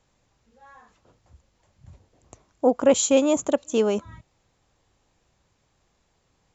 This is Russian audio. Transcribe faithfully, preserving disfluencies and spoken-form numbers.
укрощение строптивой